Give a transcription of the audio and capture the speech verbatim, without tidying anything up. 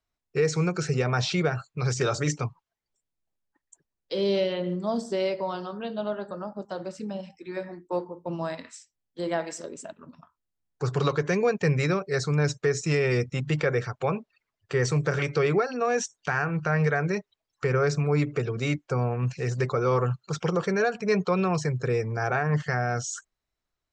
Es uno que se llama Shiva, no sé si lo has visto. Eh, no sé, con el nombre no lo reconozco, tal vez si me describes un poco cómo es, llegué a visualizarlo mejor. Pues por lo que tengo entendido, es una especie típica de Japón, que es un perrito igual, no es tan, tan grande, pero es muy peludito, es de color, pues por lo general tienen tonos entre naranjas,